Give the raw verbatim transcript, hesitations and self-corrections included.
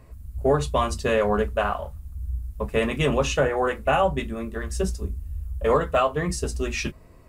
corresponds to aortic valve. Okay, and again, what should aortic valve be doing during systole? Aortic valve during systole should